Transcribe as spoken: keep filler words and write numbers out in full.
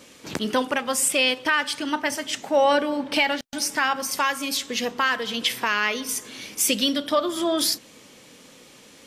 Então, pra você, Tati, tem uma peça de couro, quero ajustar, vocês fazem esse tipo de reparo? A gente faz, seguindo todos os